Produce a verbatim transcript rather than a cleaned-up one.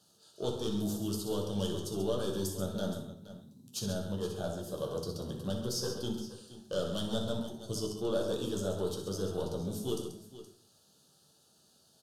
Ott én bufurc voltam a Jocóval, egyrészt mert nem, nem csinált meg egy házi feladatot, amit megbeszéltünk, meg mert nem hozott kólát, de igazából csak azért voltam bufurc.